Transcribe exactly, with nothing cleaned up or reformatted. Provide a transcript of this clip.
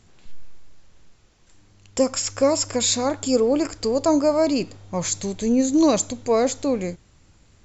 так сказка шарки ролик кто там говорит а что ты не знаешь тупая что ли